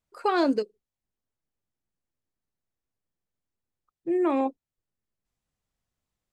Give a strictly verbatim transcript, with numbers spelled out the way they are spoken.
Quando? Não.